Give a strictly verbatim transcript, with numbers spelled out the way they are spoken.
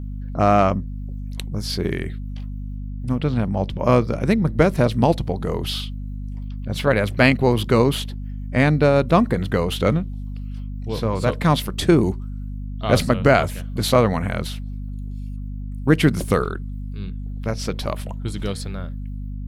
Um, let's see. No, it doesn't have multiple. Uh, I think Macbeth has multiple ghosts. That's right. It has Banquo's ghost and uh, Duncan's ghost, doesn't it? Well, so, so that counts for two. Uh, That's so, Macbeth. Okay. This other one has Richard the Third. Mm. That's the tough one. Who's the ghost in that?